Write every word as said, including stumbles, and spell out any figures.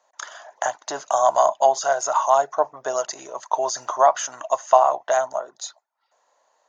ActiveArmor also has a high probability of causing corruption of file downloads.